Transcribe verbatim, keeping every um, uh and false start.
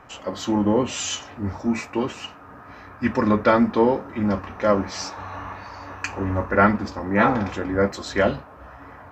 absurdos, injustos y por lo tanto inaplicables o inoperantes también en realidad social.